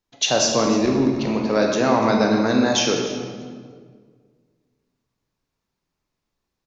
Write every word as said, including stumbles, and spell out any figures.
چسبانیده بود که متوجه آمدن من نشد.